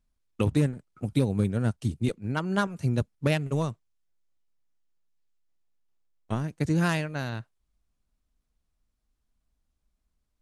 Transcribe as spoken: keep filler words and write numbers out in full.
Đầu tiên mục tiêu của mình đó là kỷ niệm năm năm thành lập band đúng không? Đấy, cái thứ hai đó là